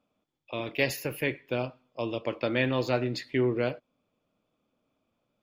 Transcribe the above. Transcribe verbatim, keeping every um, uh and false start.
A aquest efecte, el Departament els ha d'inscriure